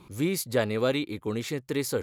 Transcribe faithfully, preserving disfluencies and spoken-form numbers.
वीस जानेवारी एकुणीशें त्रेसठ